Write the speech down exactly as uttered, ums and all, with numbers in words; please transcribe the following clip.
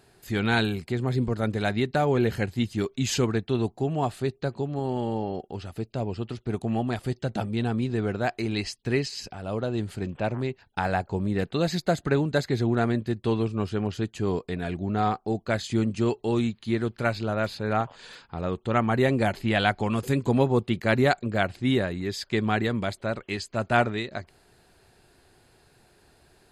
¿Qué es más importante, la dieta o el ejercicio? Y sobre todo, ¿cómo afecta, cómo os afecta a vosotros, pero cómo me afecta también a mí, de verdad, el estrés a la hora de enfrentarme a la comida? Todas estas preguntas que seguramente todos nos hemos hecho en alguna ocasión, yo hoy quiero trasladársela a la doctora Marian García. La conocen como Boticaria García, y es que Marian va a estar esta tarde aquí